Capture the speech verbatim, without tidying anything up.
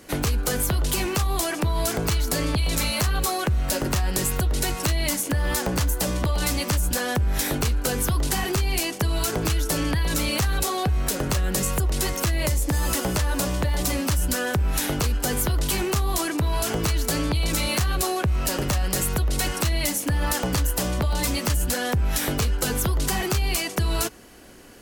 И под звуки мур-мур между ними амур. Когда наступит весна, нам с тобой не до сна. И под звук гарнитур между нами амур. Когда наступит весна, когда мы опять не до сна. И под звуки мур-мур между ними амур. Когда наступит весна, нам с тобой не до сна. И под звук гарнитур.